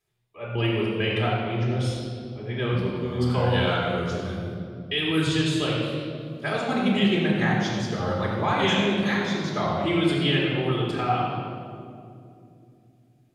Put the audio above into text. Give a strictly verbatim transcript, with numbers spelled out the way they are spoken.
I believe it was Bangkok Dangerous. I think that was what the movie was called. Yeah, I know what you mean. It was just like That was when he it became an action star. Like, why is he Yeah. an action star? He was, again, over the top.